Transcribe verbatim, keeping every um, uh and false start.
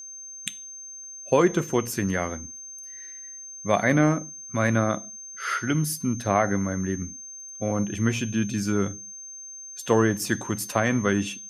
Heute vor zehn Jahren war einer meiner schlimmsten Tage in meinem Leben. Und ich möchte dir diese Story jetzt hier kurz teilen, weil ich